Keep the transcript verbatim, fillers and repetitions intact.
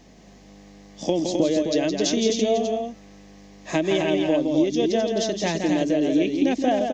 خمس باید جمع بشه یه جا، همه اموال یه جا جمع بشه تحت نظر یک نفر